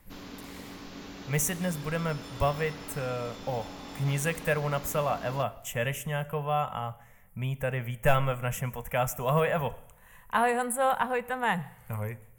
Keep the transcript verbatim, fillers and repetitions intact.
My si dnes budeme bavit o knize, kterou napsala Eva Čerešňáková a my ji tady vítáme v našem podcastu. Ahoj Evo. Ahoj Honzo, ahoj Tome. Ahoj.